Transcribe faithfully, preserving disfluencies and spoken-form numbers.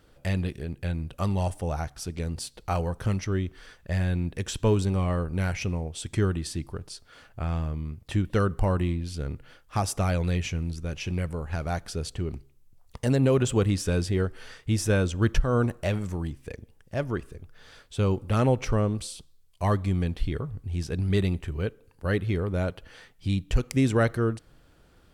and, and and unlawful acts against our country and exposing our national security secrets um, to third parties and hostile nations that should never have access to it. And then notice what he says here. He says, return everything, everything. So Donald Trump's argument here, he's admitting to it right here, that he took these records,